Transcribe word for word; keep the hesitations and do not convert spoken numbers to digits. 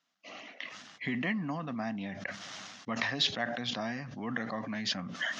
He didn't know the man yet, but his practiced eye would recognize him.